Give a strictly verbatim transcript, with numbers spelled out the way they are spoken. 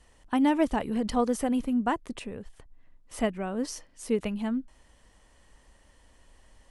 "I never thought you had told us anything but the truth," said Rose, soothing him.